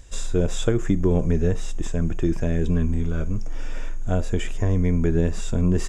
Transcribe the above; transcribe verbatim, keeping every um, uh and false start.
So Sophie bought me this December two thousand eleven, uh, so she came in with this, and this